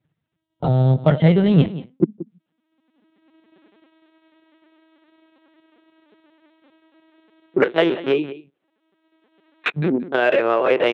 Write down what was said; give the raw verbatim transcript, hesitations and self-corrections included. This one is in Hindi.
अ, परछाई तो नहीं है? परछाई यही। अरे वाह भाई! थैंक